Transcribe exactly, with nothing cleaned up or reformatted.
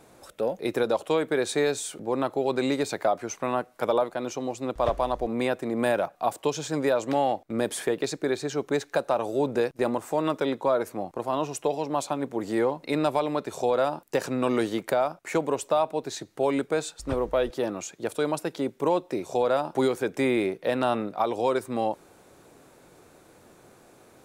Οι τριάντα οκτώ υπηρεσίες μπορεί να ακούγονται λίγες σε κάποιους, πρέπει να καταλάβει κανείς όμως ότι είναι παραπάνω από μία την ημέρα. Αυτό σε συνδυασμό με ψηφιακές υπηρεσίες οι οποίες καταργούνται διαμορφώνει ένα τελικό αριθμό. Προφανώς ο στόχος μας σαν Υπουργείο είναι να βάλουμε τη χώρα τεχνολογικά πιο μπροστά από τις υπόλοιπες στην Ευρωπαϊκή Ένωση. Γι' αυτό είμαστε και η πρώτη χώρα που υιοθετεί έναν αλγόριθμο